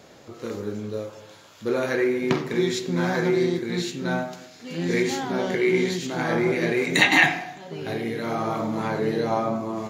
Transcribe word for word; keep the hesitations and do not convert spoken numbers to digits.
वृंद बोलो हरे कृष्ण हरे कृष्ण कृष्ण कृष्ण हरे हरे हरे राम हरे राम